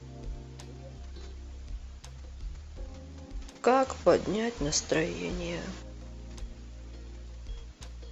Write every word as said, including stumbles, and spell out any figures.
как поднять настроение